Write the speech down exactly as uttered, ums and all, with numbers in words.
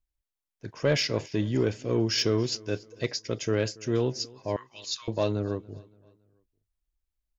The crash of the U F O shows that extraterrestrials are also vulnerable.